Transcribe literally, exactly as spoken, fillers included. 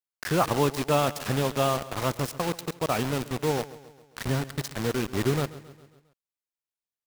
그 아버지가 자녀가 나가서 사고 칠 걸 알면서도 그냥 그 자녀를 내려놔.